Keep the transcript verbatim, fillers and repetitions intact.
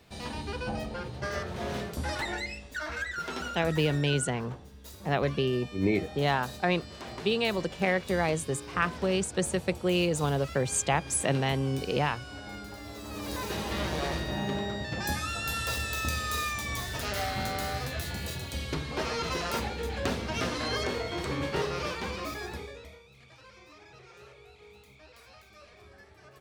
That would be amazing. That would be... You need it. Yeah. I mean, being able to characterize this pathway specifically is one of the first steps, and then, yeah.